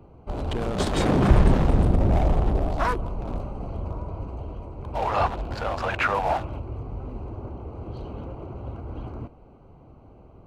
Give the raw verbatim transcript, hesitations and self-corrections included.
Just hold up. Sounds like trouble.